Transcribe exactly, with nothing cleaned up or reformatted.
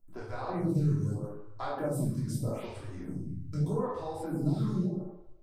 the value of their work, I've got something special for you. Agorapulse is not